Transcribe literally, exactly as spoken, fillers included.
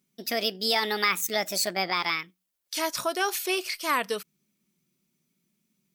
اینطوری بیان و محصولاتشو ببرن. کدخدا فکر کرد و